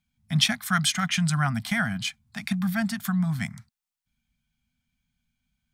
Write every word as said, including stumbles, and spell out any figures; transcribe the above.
and check for obstructions around the carriage that could prevent it from moving.